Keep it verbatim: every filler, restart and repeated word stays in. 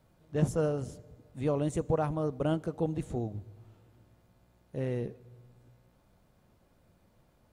dessas violência por arma branca como de fogo. É,